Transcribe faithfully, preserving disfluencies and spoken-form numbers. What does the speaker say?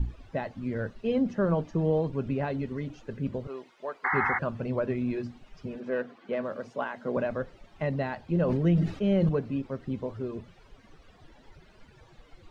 that your internal tools would be how you'd reach the people who work with your company, whether you use Teams or Yammer or Slack or whatever, and that, you know, LinkedIn would be for people who